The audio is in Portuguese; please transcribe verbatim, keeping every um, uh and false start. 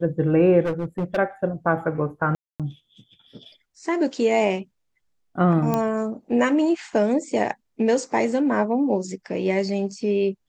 brasileiras, assim, será que você não passa a gostar? Sabe o que é? Ah, Uh, na minha infância, meus pais amavam música e a gente